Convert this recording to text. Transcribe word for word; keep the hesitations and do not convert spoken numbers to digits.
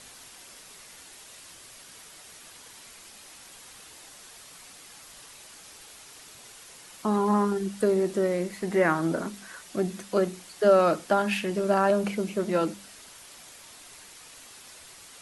啊，对对对，是这样的。我我记得当时就大家用 Q Q 比较